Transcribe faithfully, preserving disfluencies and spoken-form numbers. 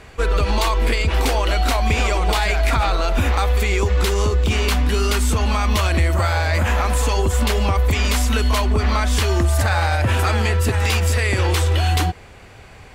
With the mark pink corner, call me a white collar. I feel good, get good, so my money right. I'm so smooth, my feet slip out with my shoes tied. I'm into details.